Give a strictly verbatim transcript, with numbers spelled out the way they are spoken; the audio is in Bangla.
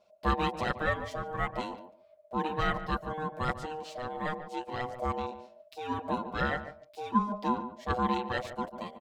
তবে জাপান সম্রাটে পরিবার তখনও প্রাচীন সাম্রাজ্যিক রাজধানী কিয়োটো বা কিয়োতো শহরে বাস করতেন।